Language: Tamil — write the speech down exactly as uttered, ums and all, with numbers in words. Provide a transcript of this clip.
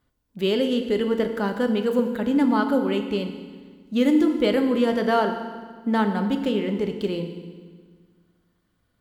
வேலையைப் பெறுவதற்காக மிகவும் கடினமாக உழைத்தேன். இருந்தும் பெற முடியாததால் நான் நம்பிக்கை இழந்திருக்கிறேன்.